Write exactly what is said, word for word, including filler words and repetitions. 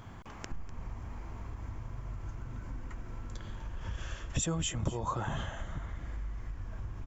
все очень плохо.